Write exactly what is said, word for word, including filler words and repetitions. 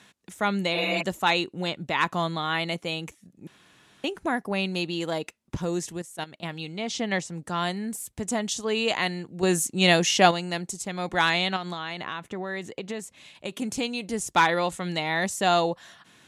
from there, the fight went back online. I think, I think Mark Wayne maybe like posed with some ammunition or some guns potentially and was, you know, showing them to Tim O'Brien online afterwards. It just, it continued to spiral from there. So